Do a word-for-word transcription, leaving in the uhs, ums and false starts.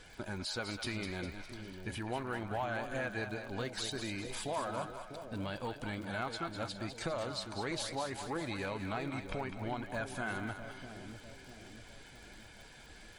and seventeen. And if you're wondering why I added Lake City, Florida in my opening announcement, that's because Grace Life Radio ninety point one F M